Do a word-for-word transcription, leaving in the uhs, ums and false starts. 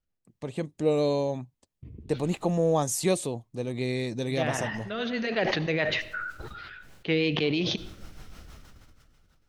por ejemplo, te ponís como ansioso de lo que, de lo que va Ya, pasando. no, sí te cacho, te cacho. Que querís